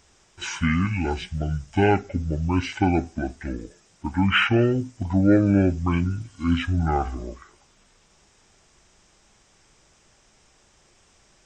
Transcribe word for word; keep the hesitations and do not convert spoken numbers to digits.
Sí, l'esmentà com a mestre de Plató, però això probablement és un error.